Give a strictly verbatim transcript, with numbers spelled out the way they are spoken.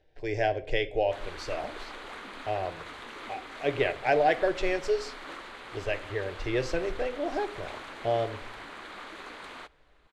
have a cakewalk themselves. Um, again, I like our chances. Does that guarantee us anything? Well, heck no. Um,